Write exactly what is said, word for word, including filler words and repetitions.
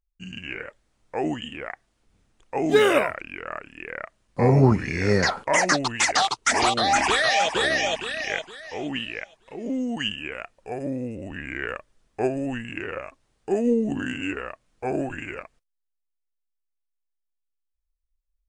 Yeah. Oh yeah. Oh yeah. Yeah, yeah. Oh yeah. Oh yeah. Oh yeah. Oh yeah. Oh yeah. Oh yeah. Oh yeah. Oh yeah. Oh yeah.